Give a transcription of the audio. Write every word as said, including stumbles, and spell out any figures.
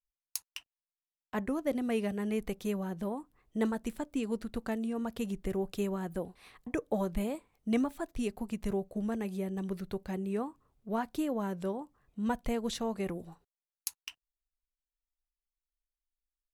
Andũ othe nĩ maigananĩte kĩwatho na matibatiĩ gũthutũkanio makĩgitĩrwo kĩwatho. Andũ othe nĩ mabatiĩ kũgitĩrwo kumanagia na mũthutũkanio wa kĩwatho mategũcogerwo.